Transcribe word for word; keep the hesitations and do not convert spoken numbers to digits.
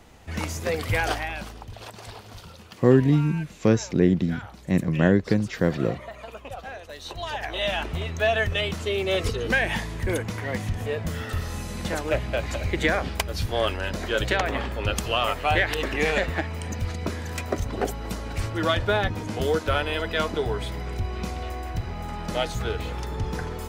These things gotta have. Hurley, First Lady, and American Traveler. Yeah, he's better than eighteen inches. Man, good gracious. Yep. Good job. That's fun, man. You gotta get on that fly. Yeah. Good. We'll be right back with more Dynamic Outdoors. Nice fish.